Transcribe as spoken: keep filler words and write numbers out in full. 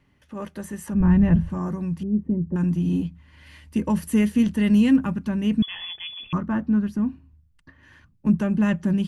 Sport, das ist so meine Erfahrung. Die sind dann die, die oft sehr viel trainieren, aber daneben arbeiten oder so. Und dann bleibt dann nicht